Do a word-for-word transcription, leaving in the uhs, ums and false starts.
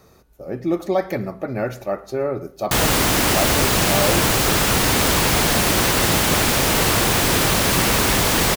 So it looks like an open-air structure. The chapel is like